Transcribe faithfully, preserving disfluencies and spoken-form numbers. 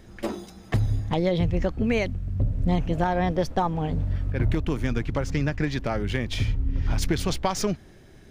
Aí a gente fica com medo, né? Que aranha é desse tamanho. Cara, o que eu tô vendo aqui parece que é inacreditável, gente. As pessoas passam